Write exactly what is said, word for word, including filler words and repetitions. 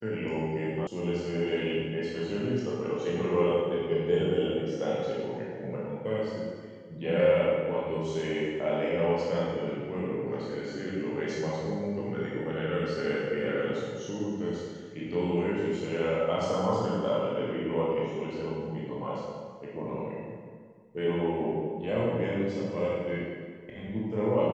lo que más suele ser el especialista, pero siempre va a depender de la distancia, porque como me contaste, ya cuando se aleja bastante del pueblo, por así decirlo, es más común que un médico general sea el que haga las consultas y todo eso, y sea hasta más rentable debido a que suele ser un poquito más económico. Pero ya obviando esa parte, en tu trabajo,